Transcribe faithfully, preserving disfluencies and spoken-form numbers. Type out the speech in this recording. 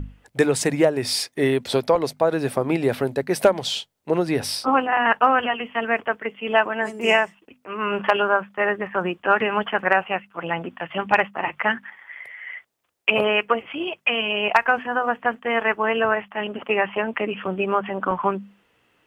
de los cereales, eh, sobre todo los padres de familia. Frente a qué estamos. Buenos días. Hola, hola Luis Alberto, Priscila, buenos Buen días. Un saludo a ustedes de su auditorio y muchas gracias por la invitación para estar acá. Eh, pues sí, eh, ha causado bastante revuelo esta investigación que difundimos en conjunto